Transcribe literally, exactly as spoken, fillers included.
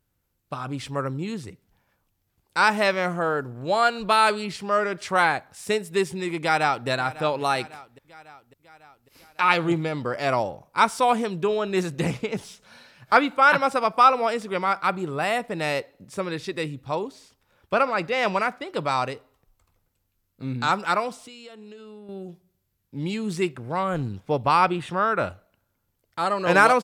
Bobby Shmurda music. I haven't heard one Bobby Shmurda track since this nigga got out that I felt like I remember at all. I saw him doing this dance. I be finding myself, I follow him on Instagram, I, I be laughing at some of the shit that he posts. But I'm like, damn, when I think about it, mm-hmm. I'm, I don't see a new music run for Bobby Shmurda. I don't know. And why, I don't